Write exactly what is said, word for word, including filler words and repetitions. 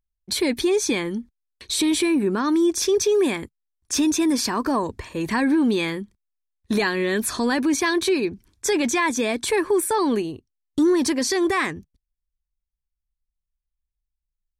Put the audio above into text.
却偏咸。轩轩与猫咪亲亲脸，芊芊的小狗陪它入眠。两人从来不相聚，这个佳节却互送礼，因为这个圣诞